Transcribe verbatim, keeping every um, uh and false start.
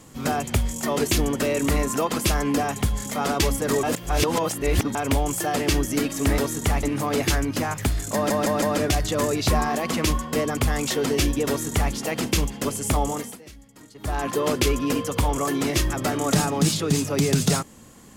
ور تابستون قرمز لاک و صندل فقط واسه رو الو واسه برمام سر موزیک تونه واسه تکنهای همکف آره آره آره بچه های شهرکمون دلم تنگ شده دیگه واسه تک تکتون واسه سامان فردا بگیری تا کامرانیه اول ما روانی شدیم تا یه روز جمع